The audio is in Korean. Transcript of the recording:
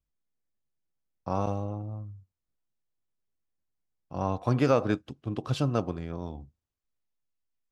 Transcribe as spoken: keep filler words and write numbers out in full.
아, 아, 관계가 그래도 똑- 돈독하셨나 보네요.